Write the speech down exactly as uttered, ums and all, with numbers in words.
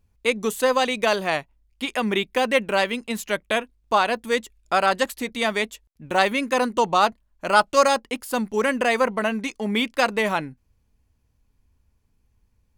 ਇਹ ਗੁੱਸੇ ਵਾਲੀ ਗੱਲ ਹੈ ਕਿ ਅਮਰੀਕਾ ਦੇ ਡਰਾਈਵਿੰਗ ਇੰਸਟ੍ਰਕਟਰ ਭਾਰਤ ਵਿੱਚ ਅਰਾਜਕ ਸਥਿਤੀਆਂ ਵਿੱਚ ਡਰਾਈਵਿੰਗ ਕਰਨ ਤੋਂ ਬਾਅਦ ਰਾਤੋ ਰਾਤ ਇੱਕ ਸੰਪੂਰਨ ਡਰਾਈਵਰ ਬਣਨ ਦੀ ਉਮੀਦ ਕਰਦੇ ਹਨ।